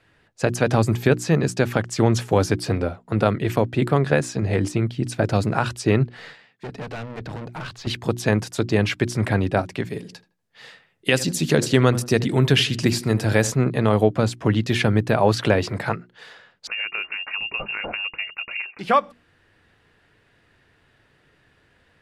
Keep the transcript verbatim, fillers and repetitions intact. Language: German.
Seit zweitausendvierzehn ist er Fraktionsvorsitzender und am E V P-Kongress in Helsinki zweitausendachtzehn wird er dann mit rund achtzig Prozent zu deren Spitzenkandidat gewählt. Er sieht sich als jemand, der die unterschiedlichsten Interessen in Europas politischer Mitte ausgleichen kann. Ich hab